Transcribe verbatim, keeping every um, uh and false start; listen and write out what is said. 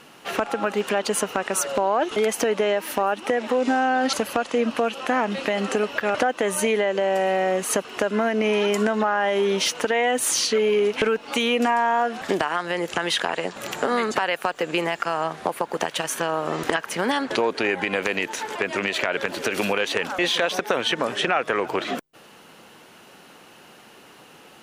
Foarte mult îi place să facă sport. Este o idee foarte bună și foarte important pentru că toate zilele săptămânii numai stres și rutina. Da, am venit la mișcare. Îmi pare foarte bine că au făcut această acțiune. Totul e binevenit pentru mișcare, pentru Târgu Mureșeni. Și așteptăm și, mă, și în alte locuri.